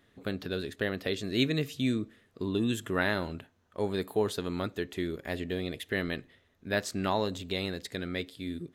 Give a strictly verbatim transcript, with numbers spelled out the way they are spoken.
Open to those experimentations. Even if you lose ground over the course of a month or two as you're doing an experiment, that's knowledge gain that's going to make you